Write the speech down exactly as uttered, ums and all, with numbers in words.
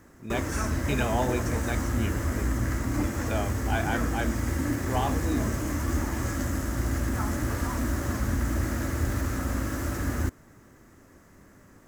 next, you know, all the way till next year. So I, I'm, I'm probably.